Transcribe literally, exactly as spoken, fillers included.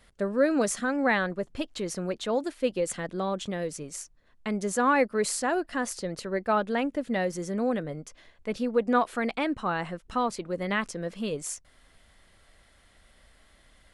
The room was hung round with pictures in which all the figures had large noses, and Desire grew so accustomed to regard length of nose as an ornament that he would not for an empire have parted with an atom of his.